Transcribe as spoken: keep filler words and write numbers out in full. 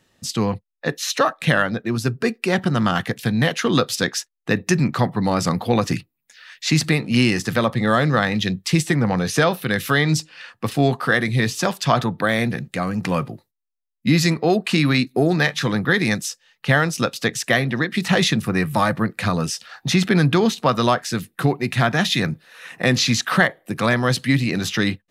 store, it struck Karen that there was a big gap in the market for natural lipsticks that didn't compromise on quality. She spent years developing her own range and testing them on herself and her friends before creating her self-titled brand and going global. Using all Kiwi, all natural ingredients, Karen's lipsticks gained a reputation for their vibrant colours. She's been endorsed by the likes of Kourtney Kardashian, and she's cracked the glamorous beauty industry